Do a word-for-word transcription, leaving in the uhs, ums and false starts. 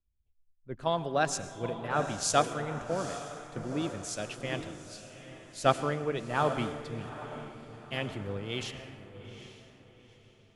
The convalescent, would it now be suffering and torment to believe in such phantoms? Suffering would it now be to me, and humiliation.